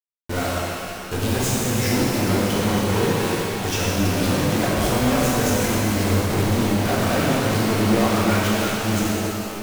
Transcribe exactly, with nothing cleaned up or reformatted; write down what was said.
La diversité du jeu qu'on va retrouver, déjà une la première, c'est la sécurité du jeu. Après, on va voir un match